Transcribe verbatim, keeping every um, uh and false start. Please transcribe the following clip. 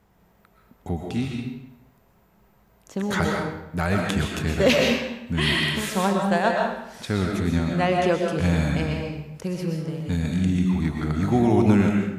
곡이 가, 날 기억해. 네. 네. 정하셨어요? 제가 그렇게 그냥 날 기억해. 네. 네. 되게 좋은데. 네, 이 곡이고요. 이 곡을 오늘